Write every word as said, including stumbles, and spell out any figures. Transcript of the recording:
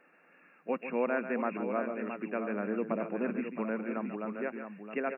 Ocho horas de madrugada en el Hospital de Laredo para poder disponer de una ambulancia que la